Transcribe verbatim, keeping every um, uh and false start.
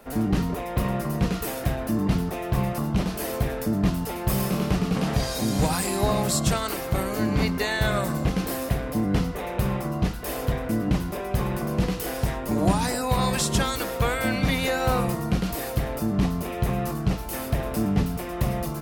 Why you always trying to burn me down? Why you always trying to burn me up?